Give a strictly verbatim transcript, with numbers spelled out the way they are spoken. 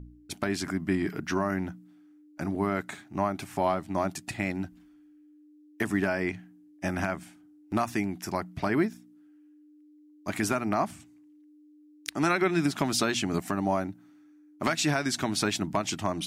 Just basically be a drone and work nine to five, nine to ten every day and have nothing to like play with? Like, is that enough? And then I got into this conversation with a friend of mine. I've actually had this conversation a bunch of times